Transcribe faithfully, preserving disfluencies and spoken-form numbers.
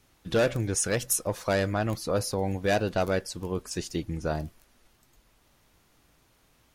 Die Bedeutung des Rechts auf freie Meinungsäußerung werde dabei zu berücksichtigen sein.